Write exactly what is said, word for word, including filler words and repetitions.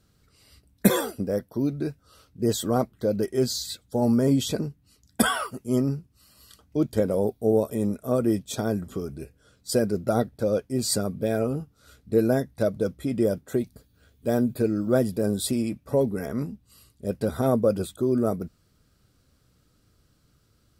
that could disrupt the its formation in utero or in early childhood, said Doctor Isabel, director of the Pediatric Dental Residency Program at the Harvard School of